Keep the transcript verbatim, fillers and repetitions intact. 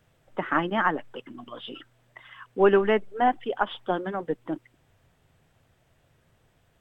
امتحاني على التكنولوجي، والأولاد ما في أشطر منهم بالتك